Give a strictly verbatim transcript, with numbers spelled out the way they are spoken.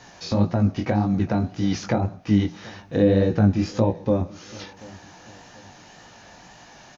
Ci sono tanti cambi, tanti scatti, eh, tanti stop.